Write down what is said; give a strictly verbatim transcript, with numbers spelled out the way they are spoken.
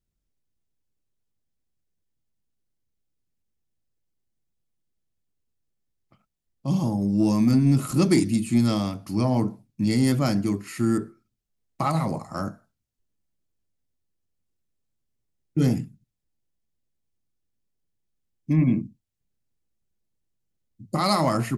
哦，我们河北地区呢，主要年夜饭就吃八大碗儿。对，嗯，八大碗儿是